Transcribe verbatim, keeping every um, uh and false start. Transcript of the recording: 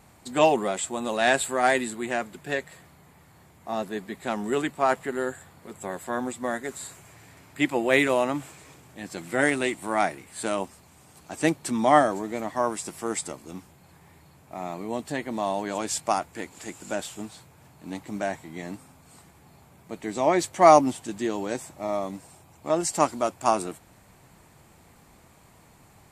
Gold Rush, one of the last varieties we have to pick. Uh, they've become really popular with our farmers markets. People wait on them, and it's a very late variety. So I think tomorrow we're going to harvest the first of them. Uh, we won't take them all. We always spot pick, take the best ones, and then come back again. But there's always problems to deal with. Um, well, let's talk about positive.